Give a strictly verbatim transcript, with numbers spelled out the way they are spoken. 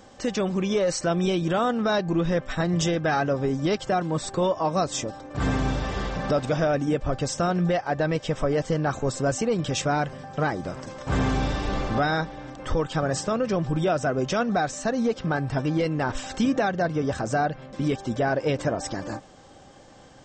جمهوری اسلامی ایران و گروه پنج به علاوه یک در مسکو آغاز شد. دادگاه عالی پاکستان به عدم کفایت نخست وزیر این کشور رأی داد. و ترکمنستان و جمهوری آذربایجان بر سر یک منطقه نفتی در دریای خزر به یکدیگر اعتراض کردند.